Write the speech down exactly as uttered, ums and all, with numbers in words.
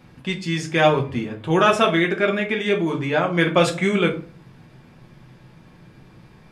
की चीज क्या होती है। थोड़ा सा वेट करने के लिए बोल दिया, मेरे पास क्यू लग